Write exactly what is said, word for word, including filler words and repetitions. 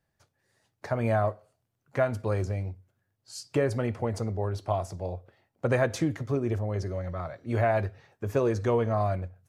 coming out, guns blazing, get as many points on the board as possible. But they had two completely different ways of going about it. You had the Phillies going on